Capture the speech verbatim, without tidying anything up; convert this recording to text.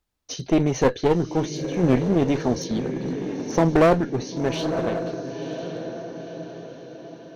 L'entité messapienne constitue une ligne défensive, semblable aux symachies grecques.